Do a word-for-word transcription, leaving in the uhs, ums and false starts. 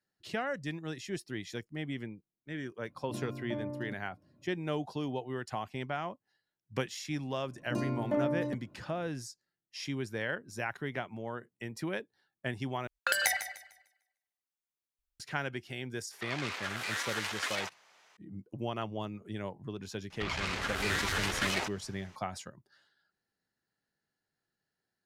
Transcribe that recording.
Kiara didn't really, she was three. She's like maybe even, maybe like closer to three than three and a half. She had no clue what we were talking about, but she loved every moment of it. And because she was there, Zachary got more into it and he wanted, it kind of became this family thing instead of just like one-on-one, you know, religious education that would have just been the same if we were sitting in a classroom.